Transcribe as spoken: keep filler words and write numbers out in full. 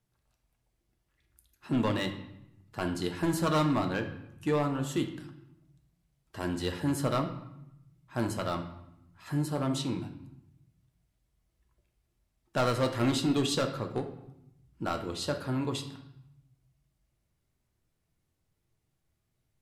한 번에 단지 한 사람만을 껴안을 수 있다. 단지 한 사람, 한 사람, 한 사람씩만. 따라서 당신도 시작하고 나도 시작하는 것이다.